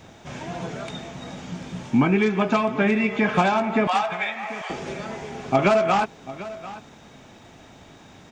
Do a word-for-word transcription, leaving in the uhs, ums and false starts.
मजलिस बचाओ तहरीक के क़याम के बाद में अगर